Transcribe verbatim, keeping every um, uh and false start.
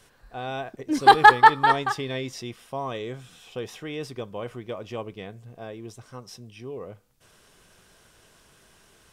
Uh, it's a living in nineteen eighty-five. So three years have gone by before he got a job again. Uh, he was the Hanson juror.